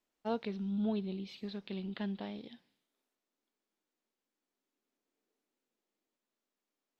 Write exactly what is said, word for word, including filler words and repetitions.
que es muy delicioso, que le encanta a ella.